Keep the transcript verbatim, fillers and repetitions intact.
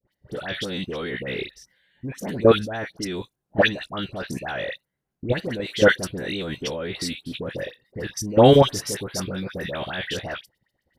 to actually enjoy your days. And this kind of goes back to having that unpleasant diet. You have to make sure it's something that you enjoy so you keep with it. Because no one wants to stick with something if they don't actually have